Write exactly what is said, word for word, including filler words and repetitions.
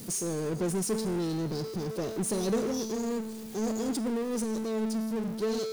So business or community nonprofit. And so I don't want our, our entrepreneurs out there to forget